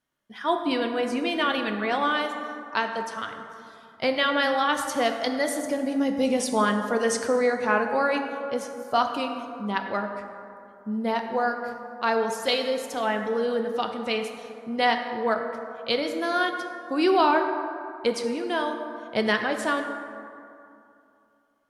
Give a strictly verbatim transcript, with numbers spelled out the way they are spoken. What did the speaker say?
and help you in ways you may not even realize at the time. And now my last tip, and this is gonna be my biggest one for this career category, is fucking network. Network. I will say this till I'm blue in the fucking face. Network. It is not who you are, it's who you know. And that might sound